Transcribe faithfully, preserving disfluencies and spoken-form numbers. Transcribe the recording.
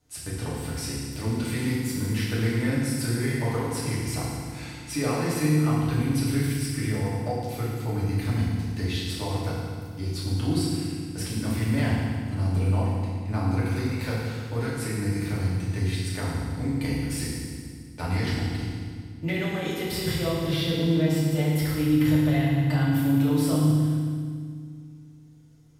betroffen sind. Darunter viele in Münsterlingen, in Zürich oder auch in Ilsam. Sie alle sind ab den neunzehnhundertfünfziger Jahren Opfer von Medikamententests geworden. Jetzt kommt aus, es gibt noch viel mehr. An anderen Orten, in anderen Kliniken oder sind Medikamententests gegangen und gängig sind. Daniel Schmucki. Nicht nur in den psychiatrischen Universitätskliniken Bern, Genf und Lausanne.